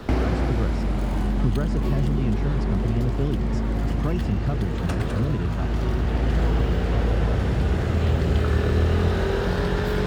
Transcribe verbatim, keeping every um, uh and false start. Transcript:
Progressive. Progressive Casualty Insurance Company and Affiliates. Price and coverage match limited by